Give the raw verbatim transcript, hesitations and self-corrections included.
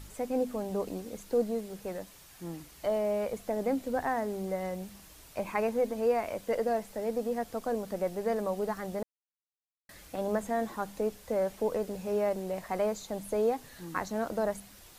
سكني فندقي استوديوز وكده. آه استخدمت بقى الحاجات اللي هي تقدر استغل بيها الطاقه المتجدده اللي موجوده عندنا. يعني مثلا حطيت فوق اللي هي الخلايا الشمسيه مم. عشان اقدر